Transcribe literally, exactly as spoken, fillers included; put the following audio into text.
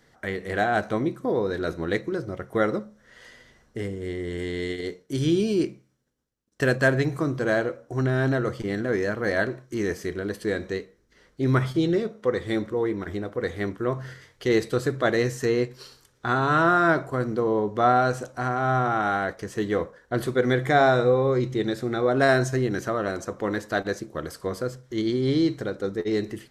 ¿Era atómico o de las moléculas? No recuerdo. Eh, y tratar de encontrar una analogía en la vida real y decirle al estudiante, imagine, por ejemplo, o imagina, por ejemplo, que esto se parece a cuando vas a, qué sé yo, al supermercado y tienes una balanza y en esa balanza pones tales y cuales cosas y tratas de identificar